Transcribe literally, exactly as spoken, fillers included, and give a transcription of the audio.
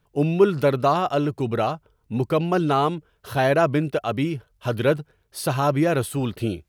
ام الدرداء الکبریٰ مکمل نام خیرہ بنت ابی حدرد صحابیہ رسول تھیں.